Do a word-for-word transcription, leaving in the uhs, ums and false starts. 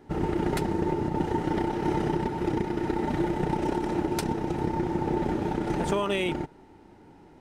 twenty